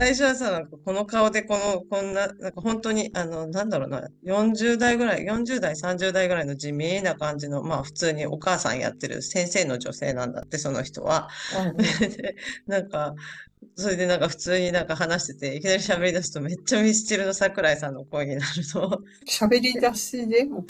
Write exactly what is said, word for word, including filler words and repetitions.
最初はさ、なんかこの顔でこの、こんな、なんか本当に、あの、なんだろうな、よんじゅう代ぐらい、よんじゅう代、さんじゅう代ぐらいの地味な感じの、まあ普通にお母さんやってる先生の女性なんだって、その人は。うんうん。で、なんか、それでなんか普通になんか話してて、いきなり喋り出すとめっちゃミスチルの桜井さんの声になると、喋り出しでも